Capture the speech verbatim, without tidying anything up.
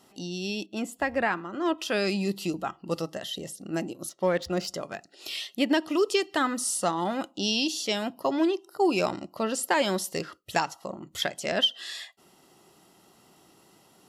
i Instagrama, no czy YouTube'a, bo to też jest medium społecznościowe. Jednak ludzie tam są i się komunikują, korzystają z tych platform przecież.